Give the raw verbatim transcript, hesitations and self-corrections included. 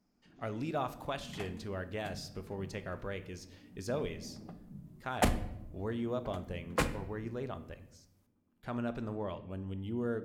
Our leadoff question to our guests before we take our break is, is always, Kyle, were you up on things or were you late on things? Coming up in the world, when, when you were